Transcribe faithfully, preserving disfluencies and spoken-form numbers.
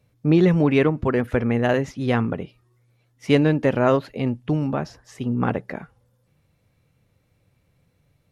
Miles murieron por enfermedades y hambre, siendo enterrados en tumbas sin marca.